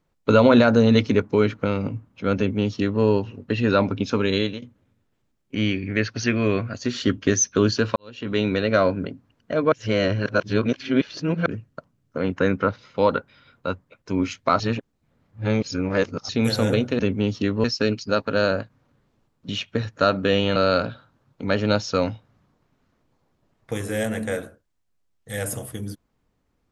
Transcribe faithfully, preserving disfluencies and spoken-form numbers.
Vou dar uma olhada nele aqui depois, quando tiver um tempinho aqui, eu vou vou pesquisar um pouquinho sobre ele e ver se consigo assistir, porque esse, pelo que você falou, achei bem, bem legal. Bem, eu gosto de é, retrato de jogo, filme difícil nunca vi. Também tá indo pra fora da- do espaço. Hanks, no resto dos filmes são bem Aham. interessantes aqui. Eu vou ver se a gente dá pra despertar bem a imaginação. Pois é, né, cara? É, são filmes